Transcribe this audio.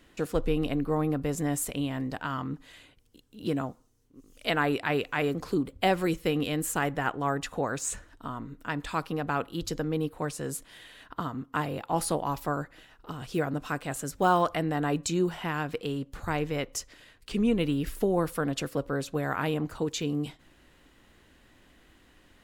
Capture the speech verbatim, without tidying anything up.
You're flipping and growing a business, and, um, you know, and I, I, I include everything inside that large course. Um, I'm talking about each of the mini courses. Um, I also offer uh, here on the podcast as well. And then I do have a private community for furniture flippers where I am coaching